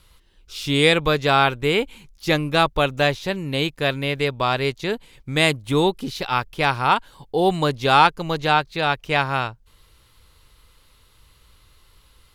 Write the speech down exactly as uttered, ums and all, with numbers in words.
Share बजार दे चंगा प्रदर्शन नेईं करने दे बारे च में जो किश आखेआ हा ओह् मजाक-मजाक च आखेआ हा।